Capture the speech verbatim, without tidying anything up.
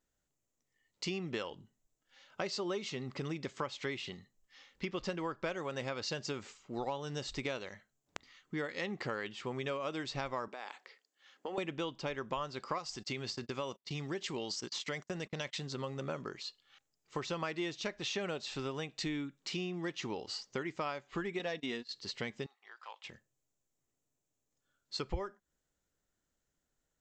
Team build. Isolation can lead to frustration. People tend to work better when they have a sense of, we're all in this together. We are encouraged when we know others have our back. One way to build tighter bonds across the team is to develop team rituals that strengthen the connections among the members. For some ideas, check the show notes for the link to Team Rituals, thirty-five pretty good ideas to strengthen your culture. Support.